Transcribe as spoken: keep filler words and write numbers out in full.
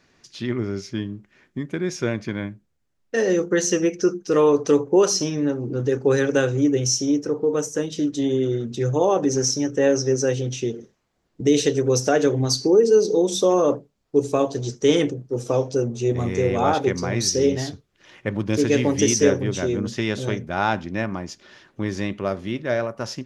estilos assim. Interessante, né? É, eu percebi que tu tro trocou, assim, no, no decorrer da vida em si, trocou bastante de, de hobbies, assim, até às vezes a gente deixa de gostar de algumas coisas, ou só por falta de tempo, por falta de manter É, o eu acho que é hábito, não mais sei, né? isso. O É que mudança que de vida, aconteceu viu, Gabi? Eu não contigo? sei a sua É. idade, né? Mas um exemplo, a vida, ela tá sempre